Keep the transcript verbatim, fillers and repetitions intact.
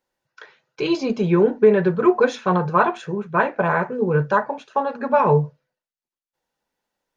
Tiisdeitejûn binne de brûkers fan it doarpshûs bypraten oer de takomst fan it gebou.